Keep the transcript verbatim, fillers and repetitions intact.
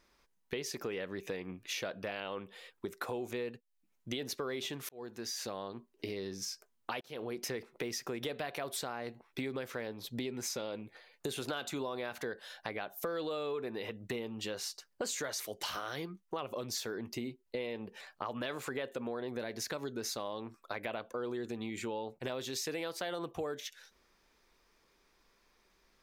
basically everything shut down with COVID. The inspiration for this song is I can't wait to basically get back outside, be with my friends, be in the sun. This was not too long after I got furloughed, and it had been just a stressful time, a lot of uncertainty. And I'll never forget the morning that I discovered this song. I got up earlier than usual, and I was just sitting outside on the porch,